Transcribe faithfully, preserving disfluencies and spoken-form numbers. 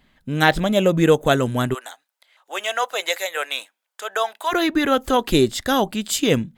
ng'at manyalo biro kwalo mwanduna. Winyo nopenje kendo ni, to dong' koro ibiro tho kech ka ok ichiem?